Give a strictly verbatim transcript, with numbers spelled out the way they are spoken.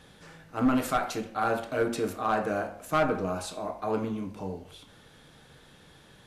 and manufactured out of either fiberglass or aluminium poles.